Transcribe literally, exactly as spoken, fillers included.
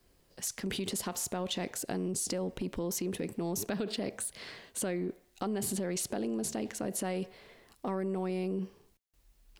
computers have spell checks and still people seem to ignore spell checks. So unnecessary spelling mistakes, I'd say, are annoying.